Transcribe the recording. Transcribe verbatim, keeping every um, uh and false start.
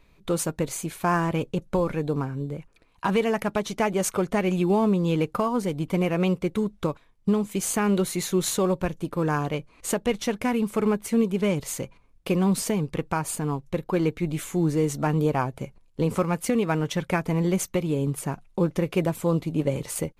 sapersi fare e porre domande, avere la capacità di ascoltare gli uomini e le cose, di tenere a mente tutto, non fissandosi sul solo particolare, saper cercare informazioni diverse, che non sempre passano per quelle più diffuse e sbandierate. Le informazioni vanno cercate nell'esperienza, oltre che da fonti diverse.